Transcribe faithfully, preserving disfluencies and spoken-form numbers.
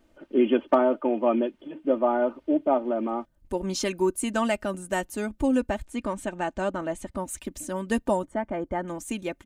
Et j'espère qu'on va mettre plus de verre au Parlement. Pour Michel Gauthier, dont la candidature pour le Parti conservateur dans la circonscription de Pontiac a été annoncée il y a plus